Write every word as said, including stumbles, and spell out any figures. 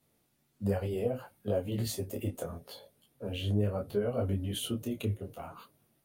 Derrière, la ville s'était éteinte, un générateur avait dû sauter quelque part.